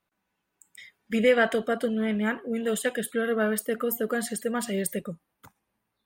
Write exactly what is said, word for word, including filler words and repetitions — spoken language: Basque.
Bide bat topatu nuenean Windowsek Explorer babesteko zeukan sistema saihesteko.